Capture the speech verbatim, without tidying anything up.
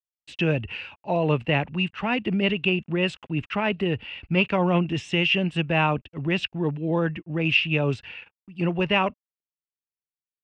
understood all of that. We've tried to mitigate risk. We've tried to make our own decisions about risk-reward ratios, you know, without